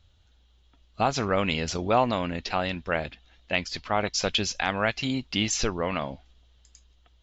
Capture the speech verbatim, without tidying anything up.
Lazzaroni is a well-known Italian bread, thanks to products such as Amaretti di Saronno.